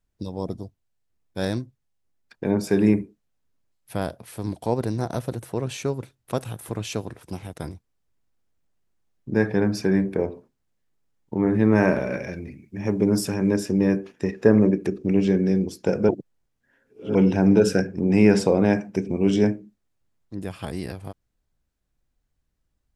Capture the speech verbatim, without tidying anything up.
ده برضه، فاهم. كلام سليم. ففي مقابل انها قفلت فرص شغل، فتحت فرص شغل في ناحية تانية. ده كلام سليم فعلا. ومن هنا يعني نحب ننصح الناس إن هي تهتم بالتكنولوجيا إن هي المستقبل، والهندسة إن هي صانعة التكنولوجيا. دي حقيقة.